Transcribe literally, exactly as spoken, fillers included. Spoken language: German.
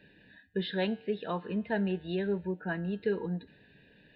beschränkt sich auf intermediäre Vulkanite und